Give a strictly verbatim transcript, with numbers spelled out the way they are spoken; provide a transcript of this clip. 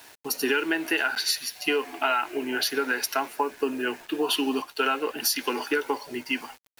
Posteriormente asistió a la Universidad de Stanford, donde obtuvo su doctorado en psicología cognitiva.